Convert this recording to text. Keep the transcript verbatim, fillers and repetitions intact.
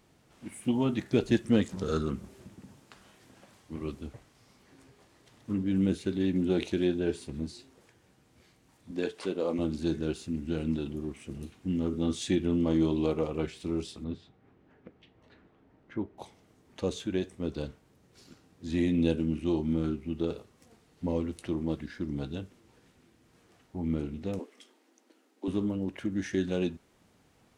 Üsluba dikkat etmek lazım burada. Bunu bir meseleyi müzakere edersiniz, dersleri analiz edersiniz, üzerinde durursunuz. Bunlardan sıyrılma yolları araştırırsınız. Çok tasvir etmeden, zihinlerimizi o mevzuda mağlup duruma düşürmeden, bu mevzuda o zaman o türlü şeyleri